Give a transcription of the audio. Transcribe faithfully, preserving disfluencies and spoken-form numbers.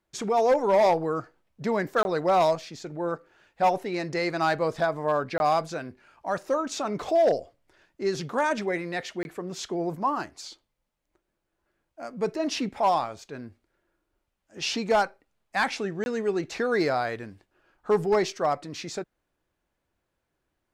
So, well, overall, we're doing fairly well. She said, we're healthy, and Dave and I both have our jobs. And our third son, Cole, is graduating next week from the School of Mines. Uh, but then she paused, and she got actually really, really teary-eyed, and her voice dropped, and she said,